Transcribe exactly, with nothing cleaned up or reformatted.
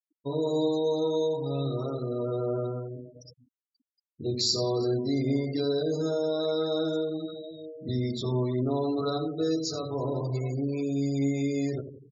خواهد. یک سال دیگه هم بی تو این عمرم به تباهی